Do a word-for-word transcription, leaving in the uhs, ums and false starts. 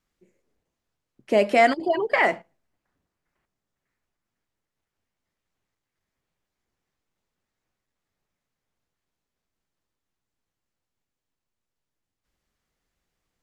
Quer, quer, não quer, não quer.